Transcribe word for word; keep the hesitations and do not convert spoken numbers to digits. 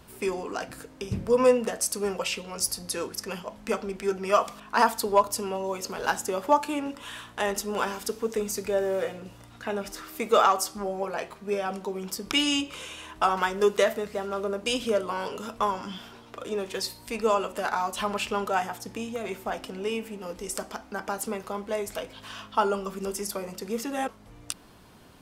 feel like a woman that's doing what she wants to do. It's gonna help, help me build me up. I have to work tomorrow. It's my last day of working, and tomorrow I have to put things together and kind of figure out more like where I'm going to be. um, I know definitely I'm not gonna be here long, um, but you know, just figure all of that out, how much longer I have to be here before I can leave, you know, this apartment complex, like how long of a notice do I need to give to them.